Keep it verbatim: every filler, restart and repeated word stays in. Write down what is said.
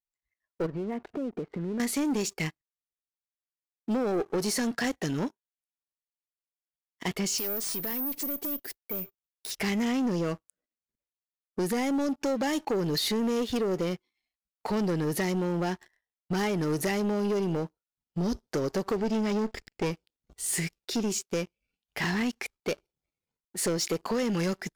おじが来ていてすみませんでした。もうおじさん帰ったの？私を芝居に連れて行くって聞かないのよ。うざいもんと梅光の襲名披露で、今度のうざいもんは前のうざいもんよりももっと男ぶりが良くって、すっきりして、可愛くって、そうして声も良くっ